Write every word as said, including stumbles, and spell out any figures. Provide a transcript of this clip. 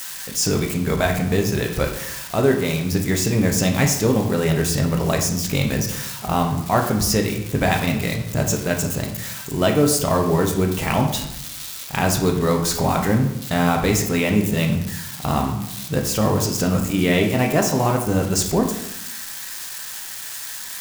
so that we can go back and visit it. But other games, if you're sitting there saying, I still don't really understand what a licensed game is, um, Arkham City, the Batman game, that's a, that's a thing. Lego Star Wars would count, as would Rogue Squadron, uh, basically anything um, that Star Wars has done with E A, and I guess a lot of the, the sports